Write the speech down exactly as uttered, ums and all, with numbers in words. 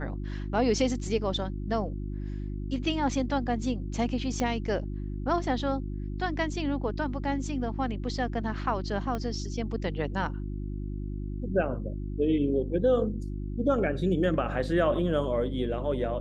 然后有些是直接跟我说 no， 一定要先断干净才可以去下一个。然后我想说，断干净如果断不干净的话，你不是要跟他耗着耗着，时间不等人啊。是这样的，所以我觉得一段感情里面吧，还是要因人而异，然后也要